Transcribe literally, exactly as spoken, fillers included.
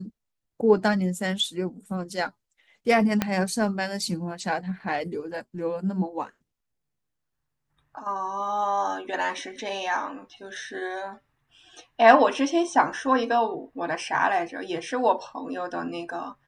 过大年三十又不放假，第二天他要上班的情况下，他还留在留了那么晚。哦，原来是这样，就是，哎，我之前想说一个我的啥来着，也是我朋友的那个